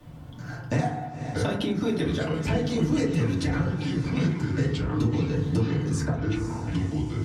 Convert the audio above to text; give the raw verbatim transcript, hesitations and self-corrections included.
え？最近増えてるじゃん。最近増えてるじゃん。どこで？どこですか？どこで？